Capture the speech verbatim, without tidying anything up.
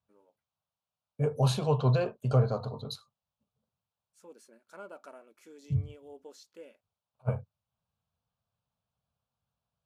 え、お仕事で行かれたってことですか？そうですね、カナダからの求人に応募してはい。